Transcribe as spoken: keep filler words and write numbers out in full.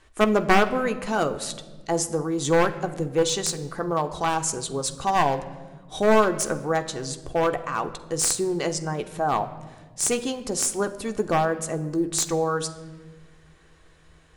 From the Barbary Coast, as the resort of the vicious and criminal classes was called, hordes of wretches poured out as soon as night fell, seeking to slip through the guards and loot stores